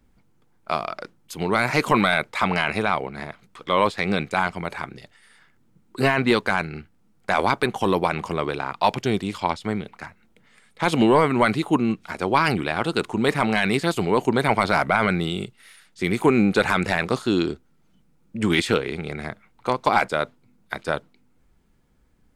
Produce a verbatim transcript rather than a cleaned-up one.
เอ่อสมมุติว่าให้คนมาทำงานให้เรานะฮะแล้วเราใช้เงินจ้างเขามาทำเนี่ยงานเดียวกันแต่ว่าเป็นคนละวันคนละเวลา opportunity cost ไม่เหมือนกันถ้าสมมุติว่ามันเป็นวันที่คุณอาจจะว่างอยู่แล้วถ้าเกิดคุณไม่ทำงานนี้ถ้าสมมุติว่าคุณไม่ทำความสะอาดบ้านวันนี้สิ่งที่คุณจะทำแทนก็คืออยู่เฉยๆอย่างเงี้ยนะฮะก็ก็อาจจะอาจจะ